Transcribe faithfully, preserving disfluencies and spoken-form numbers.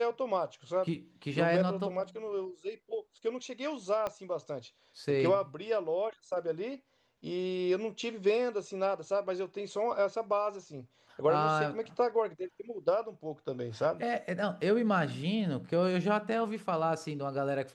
automático, sabe? Que, que E já o é no método auto... automático eu, não, eu usei poucos, que eu não cheguei a usar assim bastante. Porque eu Sei. abri a loja, sabe, ali, e eu não tive venda assim, nada, sabe? Mas eu tenho só essa base assim. Agora eu não sei como é que tá agora, que deve ter mudado um pouco também, sabe? É, é, não, eu imagino que eu, eu já até ouvi falar assim de uma galera que